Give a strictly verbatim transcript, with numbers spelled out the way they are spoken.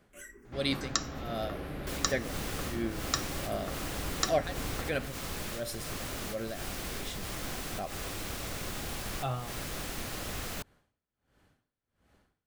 What do you think? Uh, they're going to do? Uh, or they're going to put the rest of this together? What are the applications about? Um,